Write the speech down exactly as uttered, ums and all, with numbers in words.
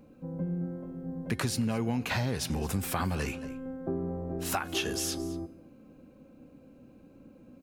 Because no one cares more than family. Thatcher's.